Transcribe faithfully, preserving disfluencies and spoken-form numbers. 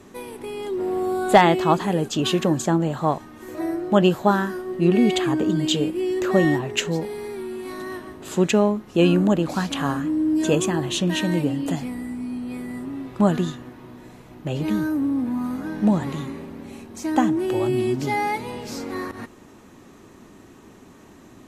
在淘汰了几十种香味后，茉莉花与绿茶的印制脱颖而出，福州也与茉莉花茶结下了深深的缘分。茉莉美丽，茉莉淡泊名利。